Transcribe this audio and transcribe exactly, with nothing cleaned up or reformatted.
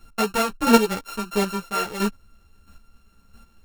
I don't believe it, said Gentle slightly.